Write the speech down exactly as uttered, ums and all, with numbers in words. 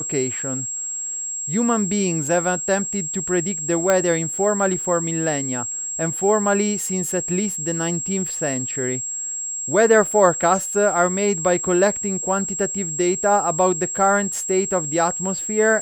location. Human beings have attempted to predict the weather informally for millennia, and formally since at least the nineteenth century. Weather forecasts are made by collecting quantitative data about the current state of the atmosphere